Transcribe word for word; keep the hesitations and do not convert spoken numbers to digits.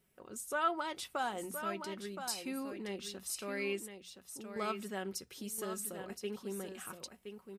It was so much fun. So, so I did read fun. two so night shift stories. Night shift stories. Loved them to pieces. So I think we might have to. I think we